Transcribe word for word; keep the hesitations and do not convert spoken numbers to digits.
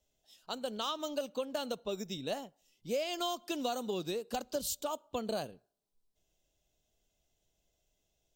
அந்த நாமங்கள் கொண்ட அந்த பகுதியில் ஏனோக்குன்னு வரும்போது கர்த்தர் ஸ்டாப் பண்றாரு.